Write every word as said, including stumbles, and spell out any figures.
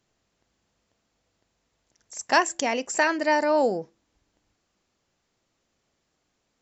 сказки александра роу